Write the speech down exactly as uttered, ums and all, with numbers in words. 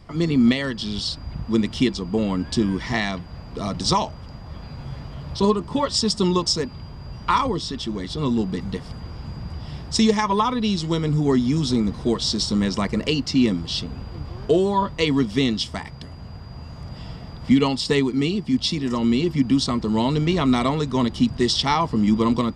Many marriages, when the kids are born, to have uh, dissolved. So the court system looks at our situation a little bit different. So you have a lot of these women who are using the court system as like an A T M machine or a revenge factor. If you don't stay with me, if you cheated on me, if you do something wrong to me, I'm not only going to keep this child from you, but I'm going to